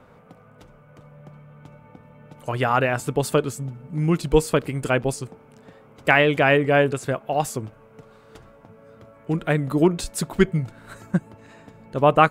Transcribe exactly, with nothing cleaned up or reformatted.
Oh ja, der erste Bossfight ist ein Multi-Bossfight gegen drei Bosse. Geil, geil, geil. Das wäre awesome. Und ein Grund zu quitten. Da war Dark